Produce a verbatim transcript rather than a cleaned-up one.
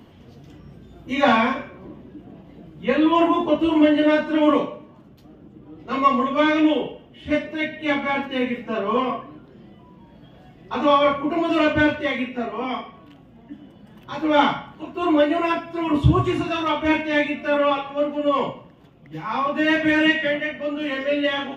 ಈಗ ಎಲ್ಲವರೆಗೂ ಕೊತ್ತೂರು ಮಂಜುನಾಥ್ರವರು ನಮ್ಮ ಮುಳಬಾಗಿಲು ಕ್ಷೇತ್ರಕ್ಕೆ ಅಭ್ಯರ್ಥಿಯಾಗಿರ್ತಾರೋ ಅಥವಾ ಅವರ ಕುಟುಂಬದವರು ಅಭ್ಯರ್ಥಿಯಾಗಿರ್ತಾರೋ ಅಥವಾ ಕೊತ್ತೂರು ಮಂಜುನಾಥ್ರವರು ಸೂಚಿಸಿದವರು ಅಭ್ಯರ್ಥಿಯಾಗಿರ್ತಾರೋ ಅಲ್ಲಿವರೆಗೂ ಯಾವುದೇ ಬೇರೆ ಕ್ಯಾಂಡಿಡೇಟ್ ಬಂದು ಎಂ ಎಲ್ ಎ